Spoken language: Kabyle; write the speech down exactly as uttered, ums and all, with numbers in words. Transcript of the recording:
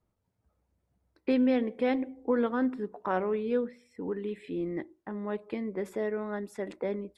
Imiren kan ulɣent deg uqerru-iw twellifin, am wakken d asaru amsaltan i ttwaliɣ.